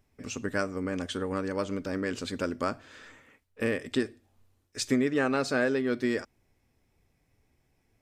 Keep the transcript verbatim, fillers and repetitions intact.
προσωπικά δεδομένα, ξέρω εγώ, να διαβάζουμε τα email σας κτλ. Ε, και στην ίδια ανάσα έλεγε ότι